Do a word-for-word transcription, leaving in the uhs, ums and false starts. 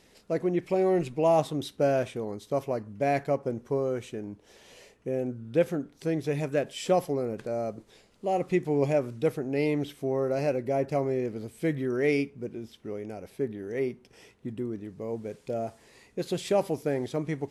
Like when you play Orange Blossom Special and stuff like Back Up and Push and and different things that have that shuffle in it. Uh, a lot of people will have different names for it. I had a guy tell me it was a figure eight, but it's really not a figure eight you do with your bow. But uh, it's a shuffle thing. Some people